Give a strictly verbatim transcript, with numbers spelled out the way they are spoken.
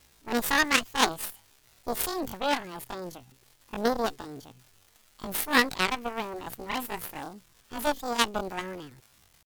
When he saw my face, he seemed to realize danger, immediate danger, and slunk out of the room as noiselessly as if he had been blown out.